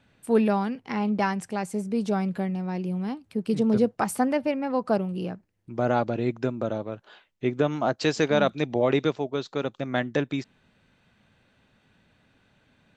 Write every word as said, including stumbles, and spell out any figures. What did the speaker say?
Full on and dance classes भी join करने वाली हूँ मैं, क्योंकि जो मुझे एकदम पसंद है फिर मैं वो करूँगी अब। बराबर, एकदम बराबर। एकदम अच्छे से कर, हाँ। अपनी बॉडी पे फोकस कर, अपने मेंटल पीस